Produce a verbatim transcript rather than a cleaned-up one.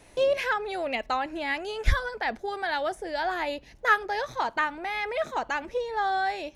ที่ทำอยู่เนี่ยตอนนี้งี่เง่าตั้งแต่พูดมาแล้วว่าซื้ออะไรตังค์เตยก็ขอตังค์แม่ไม่ได้ขอตังค์พี่เลย